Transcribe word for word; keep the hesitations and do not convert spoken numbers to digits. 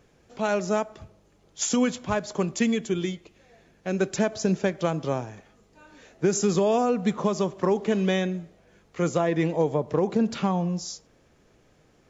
Piles up, sewage pipes continue to leak, and the taps in fact run dry. This is all because of broken men presiding over broken towns